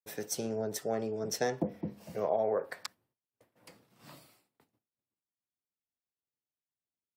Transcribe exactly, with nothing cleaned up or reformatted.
fifteen, one twenty, one ten. It'll all work.